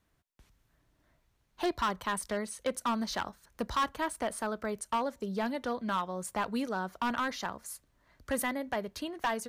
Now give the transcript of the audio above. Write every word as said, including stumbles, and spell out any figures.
Hey podcasters, it's On the Shelf, the podcast that celebrates all of the young adult novels that we love on our shelves. Presented by the Teen Advisor